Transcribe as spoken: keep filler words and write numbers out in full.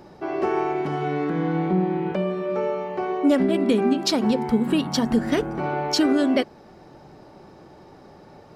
Nhằm đem đến những trải nghiệm thú vị cho thực khách, Chiêu Hương đã